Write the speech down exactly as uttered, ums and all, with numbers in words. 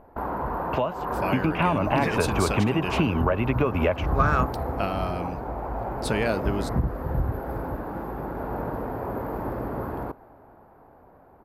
Plus, Fire you can count again. on access to a committed condition. team ready to go the extra. Wow. Um, so yeah, there was